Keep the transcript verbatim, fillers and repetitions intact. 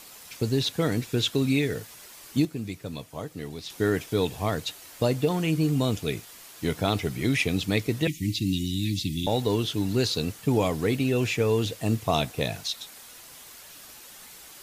for this current fiscal year. You can become a partner with Spirit-Filled Hearts by donating monthly. Your contributions make a difference in the lives of all those who listen to our radio shows and podcasts.